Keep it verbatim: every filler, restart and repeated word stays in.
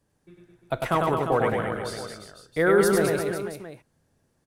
Account reporting errors. Errors may